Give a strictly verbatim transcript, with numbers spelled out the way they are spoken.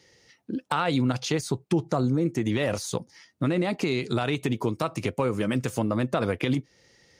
hai un accesso totalmente diverso. Non è neanche la rete di contatti, che poi ovviamente è fondamentale, perché lì